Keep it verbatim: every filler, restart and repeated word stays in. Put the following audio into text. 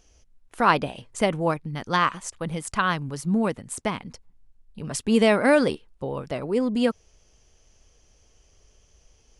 "Friday," said Wharton at last, when his time was more than spent. "You must be there early, for there will be a